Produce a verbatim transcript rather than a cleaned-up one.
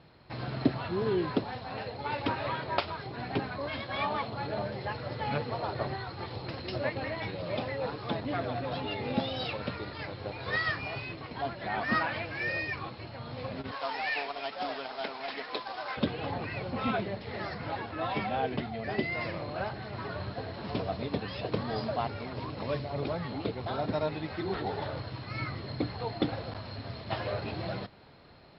Kami dari satu empat tu. Oh, baru banyak. Antara dari kilo.